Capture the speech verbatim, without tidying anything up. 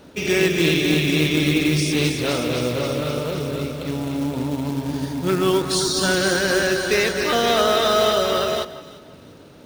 गली से जाए क्यों रुखसत